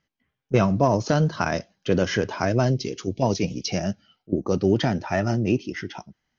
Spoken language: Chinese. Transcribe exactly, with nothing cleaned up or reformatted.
两报三台指的是台湾解除报禁以前五个独占台湾媒体市场